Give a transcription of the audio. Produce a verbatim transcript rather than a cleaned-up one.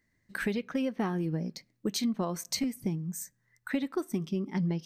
Critically evaluate, which involves two things: critical thinking and making